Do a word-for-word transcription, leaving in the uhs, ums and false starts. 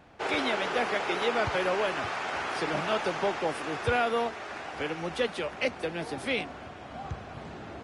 Pequeña ventaja que lleva, pero bueno, se los nota un poco frustrado. Pero muchachos, esto no es el fin.